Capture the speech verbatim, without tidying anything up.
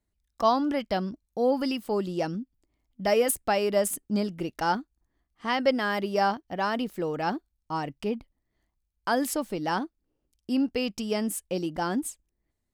Combretum ovalifolium, Diospyros nilgirica, Habenaria rariflora, orchid, Alsophila, Impatiens elegans,